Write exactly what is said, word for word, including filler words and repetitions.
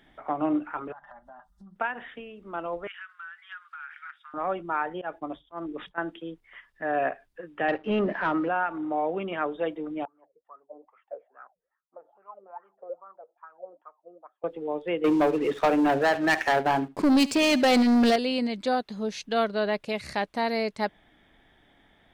آنان حمله کرده. برخی منابع محلی هم به رسانه‌های محلی افغانستان گفتن که در این حمله معاون حوزه دومی امنیتی طالبان کشته شده. مسئولان محلی طالبان در پیام تقویم بخصوص واضح در این مورد اظهار نظر نکردند. کمیته بین المللی نجات هشدار داده که خطر تب